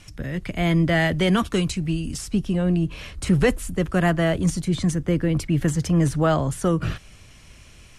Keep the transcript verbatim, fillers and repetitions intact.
And uh, they're not going to be speaking only to Wits. They've got other institutions that they're going to be visiting as well. So